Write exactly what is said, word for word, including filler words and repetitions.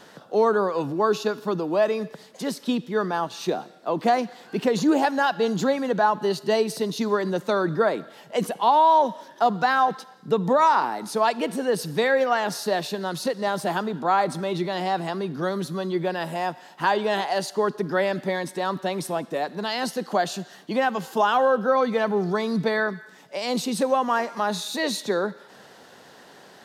order of worship for the wedding, just keep your mouth shut, okay? Because you have not been dreaming about this day since you were in the third grade. It's all about the bride. So I get to this very last session. I'm sitting down and say how many bridesmaids you're going to have, how many groomsmen you're going to have, how you're going to escort the grandparents down, things like that. Then I asked the question, you're going to have a flower girl, you're going to have a ring bearer? And she said, well, my, my sister